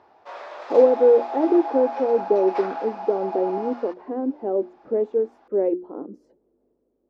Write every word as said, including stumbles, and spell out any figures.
However, agricultural dosing is done by means of handheld pressure spray pumps.